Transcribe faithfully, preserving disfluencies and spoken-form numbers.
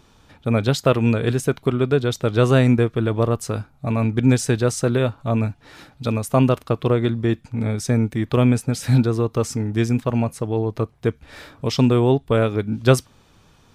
жана жаштар мына элестетип көрөлү да, жаштар жазайын деп эле баратса, анан бир нерсе жазса эле аны жана стандартка туура келбейт, сен тиги туура эмес нерсени жазып атасың, дезинформация болуп атат деп ошондой болуп баягы жазып